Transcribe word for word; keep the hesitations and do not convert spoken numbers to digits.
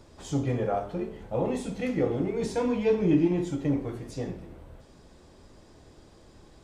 su generatori, ali oni su trivialni, oni imaju samo jednu jedinicu u tim koeficijentima.